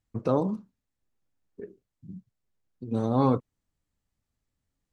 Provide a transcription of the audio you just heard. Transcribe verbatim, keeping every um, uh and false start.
Então, não,